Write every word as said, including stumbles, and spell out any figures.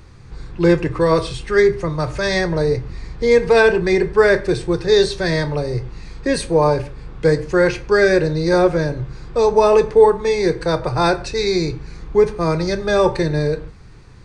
lived across the street from my family. He invited me to breakfast with his family. His wife baked fresh bread in the oven uh, while he poured me a cup of hot tea with honey and milk in it.